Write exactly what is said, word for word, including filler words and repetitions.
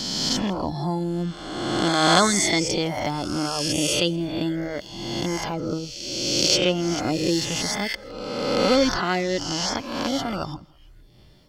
home sensitive that, you know, when they say any, any type of thing like this, it's just like really tired, and I'm just like, I just want to go home.